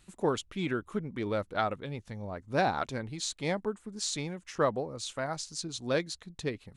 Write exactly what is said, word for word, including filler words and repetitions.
Of course, Peter couldn't be left out of anything like that, and he scampered for the scene of trouble as fast as his legs could take him.